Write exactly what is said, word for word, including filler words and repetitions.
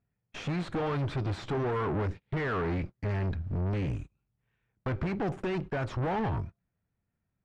She's going to the store with Harry and me. But people think that's wrong.